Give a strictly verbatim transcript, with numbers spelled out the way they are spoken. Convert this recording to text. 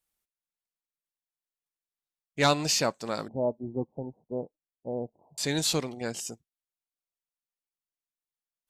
Yanlış yaptın abi. Cevap yüz doksan üçte. Evet. Senin sorun gelsin.